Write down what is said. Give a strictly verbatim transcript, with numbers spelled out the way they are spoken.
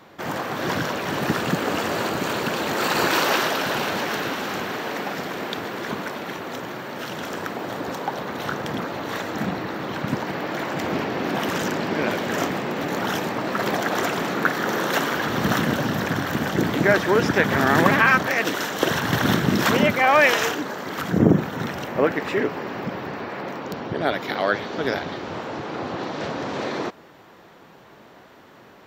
You guys were sticking around. What happened? Where you going? Oh, look at you. You're not a coward. Look at that.